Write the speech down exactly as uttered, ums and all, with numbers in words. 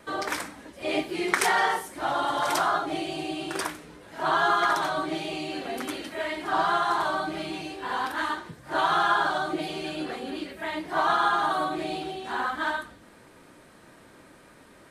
If you just call me, call me when you need a friend, call me, uh-huh, call me when you need a friend, call me.